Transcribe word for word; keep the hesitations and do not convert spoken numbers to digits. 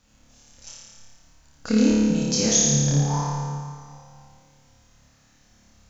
клип мятежный дух